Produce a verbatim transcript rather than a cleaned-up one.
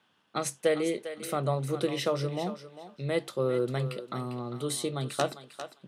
installer, enfin dans vos téléchargements, mettre euh, un dossier Minecraft.